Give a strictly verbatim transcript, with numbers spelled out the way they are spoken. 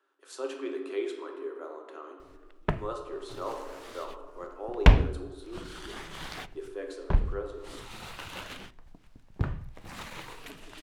If such be the case, my dear Valentine, you must yourself have felt, or at all events will soon feel, the effects of its presence.